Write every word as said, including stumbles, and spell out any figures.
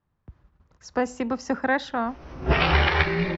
спасибо все хорошо